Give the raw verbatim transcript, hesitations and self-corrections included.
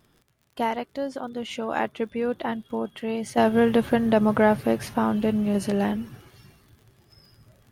Characters on the show attribute and portray several different demographics found in New Zealand.